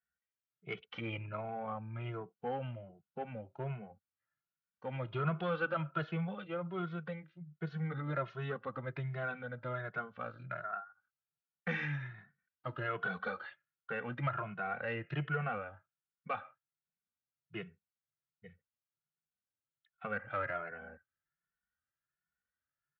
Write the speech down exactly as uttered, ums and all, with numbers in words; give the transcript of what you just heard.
Es que no, amigo, ¿cómo? ¿Cómo? ¿Cómo? ¿Cómo? Yo no puedo ser tan pésimo, yo no puedo ser tan pésimo en geografía para que me estén ganando en esta vaina tan fácil. Nah. Ok, ok, ok, ok. Ok, última ronda. Eh, triple o nada. Va. Bien, bien. A ver, a ver, a ver, a ver.